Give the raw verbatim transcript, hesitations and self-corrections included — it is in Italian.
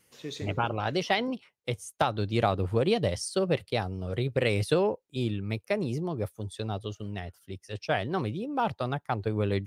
Sì, sì. Ne parla da decenni, è stato tirato fuori adesso perché hanno ripreso il meccanismo che ha funzionato su Netflix, cioè il nome di Tim Burton accanto a quello di